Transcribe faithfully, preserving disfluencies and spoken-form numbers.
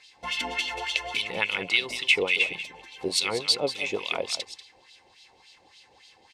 In an ideal situation, the zones are visualized.